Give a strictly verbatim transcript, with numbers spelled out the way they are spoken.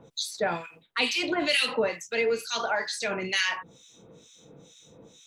Archstone. I did live at Oakwoods, but it was called Archstone, and that